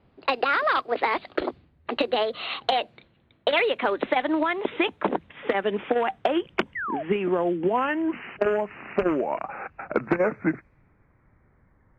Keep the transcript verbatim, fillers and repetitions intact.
a dialogue with us today at area code seven one six, seven four eight, zero one four four. This is